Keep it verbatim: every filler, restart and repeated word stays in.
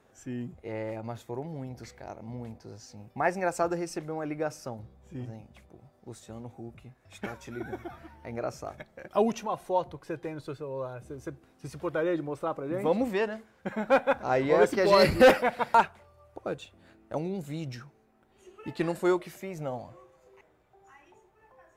Sim. É, mas foram muitos, cara, muitos, assim. Mais engraçado é receber uma ligação. Sim. Assim, tipo, Luciano Huck está te ligando. É engraçado. A última foto que você tem no seu celular, você, você, você se importaria de mostrar pra gente? Vamos ver, né? Aí é que a pode. gente... ah, pode. É um vídeo. E que não foi eu que fiz, não.